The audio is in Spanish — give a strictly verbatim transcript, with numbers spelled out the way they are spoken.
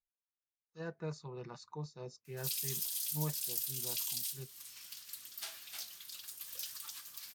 Trata sobre las cosas que hacen nuestras vidas completas.